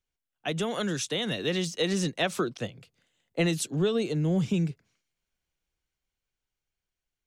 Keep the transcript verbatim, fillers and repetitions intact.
I don't understand that. That is, it is an effort thing. And it's really annoying